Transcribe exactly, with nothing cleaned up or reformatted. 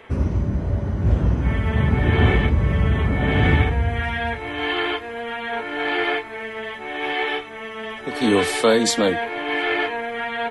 Look at your face, mate.